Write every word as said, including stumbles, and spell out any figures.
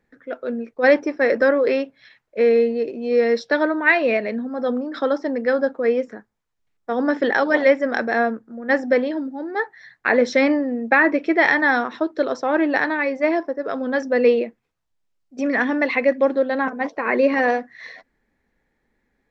الكواليتي فيقدروا ايه إيه، يشتغلوا معايا، لان هم ضامنين خلاص ان الجودة كويسة. فهم في الاول لازم ابقى مناسبة ليهم هم، علشان بعد كده انا احط الاسعار اللي انا عايزاها فتبقى مناسبة ليا. دي من اهم الحاجات برضو اللي انا عملت عليها.